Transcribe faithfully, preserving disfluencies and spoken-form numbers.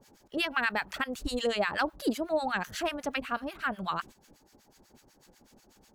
เรียกมาแบบทันทีเลยอะแล้วกี่ชั่วโมงอะใครมันจะไปทำให้ทันวะ